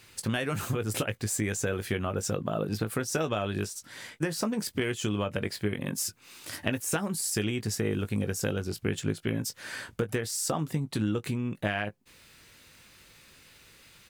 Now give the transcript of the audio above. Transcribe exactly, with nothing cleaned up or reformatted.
I don't know what it's like to see a cell if you're not a cell biologist, but for a cell biologist, there's something spiritual about that experience. And it sounds silly to say looking at a cell as a spiritual experience, but there's something to looking at